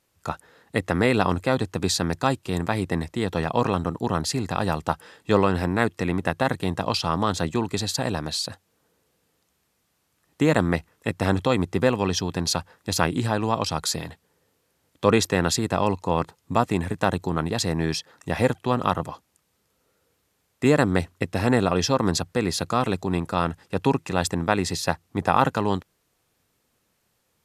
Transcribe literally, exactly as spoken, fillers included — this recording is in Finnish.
seikka, että meillä on käytettävissämme kaikkein vähiten tietoja Orlandon uran siltä ajalta, jolloin hän näytteli mitä tärkeintä osaa maansa julkisessa elämässä. Tiedämme, että hän toimitti velvollisuutensa ja sai ihailua osakseen. Todisteena siitä olkoon Bathin ritarikunnan jäsenyys ja herttuan arvo. Tiedämme, että hänellä oli sormensa pelissä Kaarlekuninkaan ja turkkilaisten välisissä, mitä arkaluontoisia